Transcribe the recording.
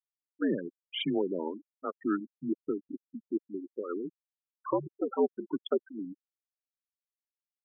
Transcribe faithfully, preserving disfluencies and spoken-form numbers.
And, she went on, after the offensive keep listening silence, promise to help and protect me.